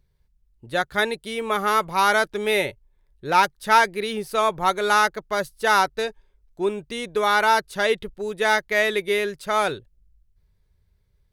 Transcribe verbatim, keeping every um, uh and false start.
जखन कि महाभारतमे, लाक्षागृहसँ भगलाक पश्चात कुन्ती द्वारा छठि पूजा कयल गेल छल।